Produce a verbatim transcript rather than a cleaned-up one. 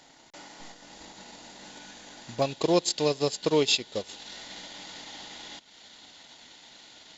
банкротство застройщиков